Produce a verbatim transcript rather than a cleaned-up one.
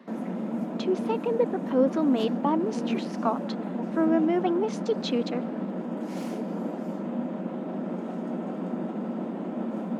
To second the proposal made by Mister Scott for removing Mister Tudor.